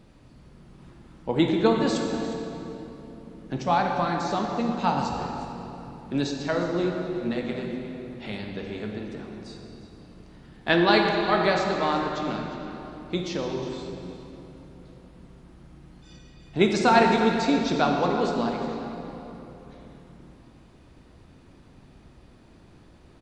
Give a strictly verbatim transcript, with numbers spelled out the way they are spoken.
Or he could go this way and try to find something positive in this terribly negative hand that he had been dealt. And like our guest of honor tonight, he chose. And he decided he would teach about what it was like